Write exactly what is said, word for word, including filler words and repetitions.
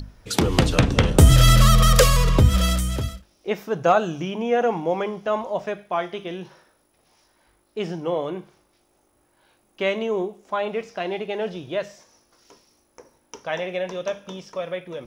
इसमें मचाते हैं। If the linear momentum of a particle is known, can you find its kinetic energy? Yes, kinetic energy होता है p square by to m।